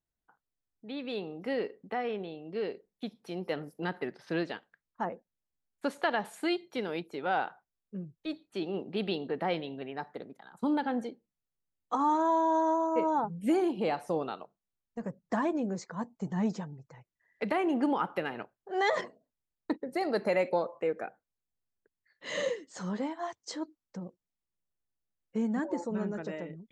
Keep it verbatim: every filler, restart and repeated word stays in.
リビング、ダイニング、キッチンってなってるとするじゃん。はい。そしたらスイッチの位置は、うん、キッチン、リビング、ダイニングになってるみたいな。そんな感じ。ああ。全部屋そうなの。だからダイニングしか合ってないじゃんみたい。ダイニングも合ってないの。ね。全部テレコっていうか。それはちょっと。え、なんでそんなになっちゃったの？なんかね、